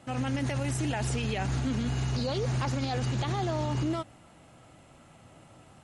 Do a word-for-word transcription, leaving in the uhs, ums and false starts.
Normalmente voy sin la silla. Uh-huh. ¿Y hoy has venido al hospital o...? No.